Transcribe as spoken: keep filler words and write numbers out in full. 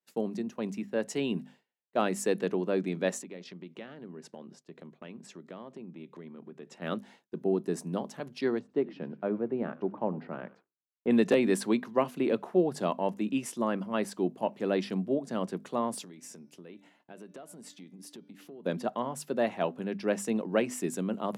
formed in twenty thirteen. Guy said that although the investigation began in response to complaints regarding the agreement with the town, the board does not have jurisdiction over the actual contract. In the day this week, roughly a quarter of the East Lyme High School population walked out of class recently as a dozen students stood before them to ask for their help in addressing racism and other